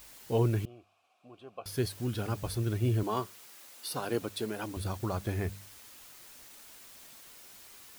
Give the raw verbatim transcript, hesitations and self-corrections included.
ओह नहीं, मुझे बस से स्कूल जाना पसंद नहीं है माँ। सारे बच्चे मेरा मजाक उड़ाते हैं।